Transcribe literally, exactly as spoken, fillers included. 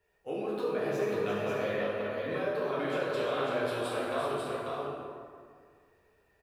عمر تو محض ایک نمبر ہے، میں تو ہمیشہ جوان محسوس کرتا ہوں۔